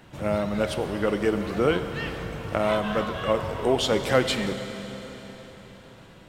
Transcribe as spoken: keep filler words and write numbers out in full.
Um, and that's what we've got to get them to do. Um, but also coaching them.